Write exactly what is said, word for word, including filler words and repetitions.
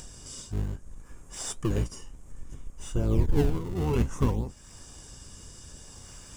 uh, split. So all, all in all,